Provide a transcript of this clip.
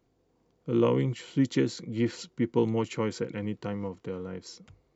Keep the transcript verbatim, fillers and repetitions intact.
allowing switches gives people more choice at any time of their lives